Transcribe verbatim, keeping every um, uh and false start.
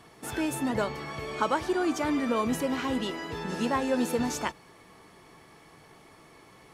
スペースなど幅広いジャンルのお店が入り、にぎわいを見せました。